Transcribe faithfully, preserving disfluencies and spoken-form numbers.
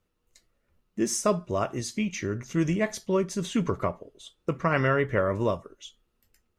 This subplot is featured through the exploits of supercouples, the primary pair of lovers.